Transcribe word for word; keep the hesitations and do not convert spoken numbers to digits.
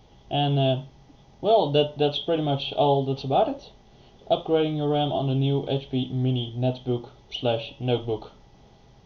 And uh, well, that that's pretty much all that's about it. Upgrading your RAM on the new H P Mini Netbook slash Notebook.